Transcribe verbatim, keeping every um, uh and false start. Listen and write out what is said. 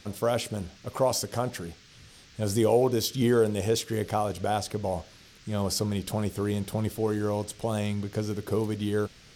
freshmen across the country. It was the oldest year in the history of college basketball, you know, with so many twenty-three and twenty-four year olds playing because of the COVID year.